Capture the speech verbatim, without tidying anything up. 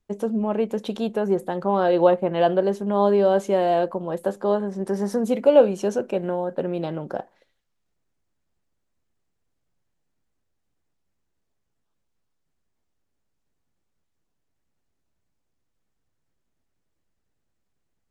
estos morritos chiquitos y están como igual generándoles un odio hacia como estas cosas. Entonces es un círculo vicioso que no termina nunca.